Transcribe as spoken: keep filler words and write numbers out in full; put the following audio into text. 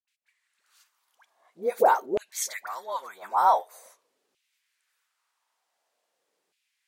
You've got lipstick all over your mouth.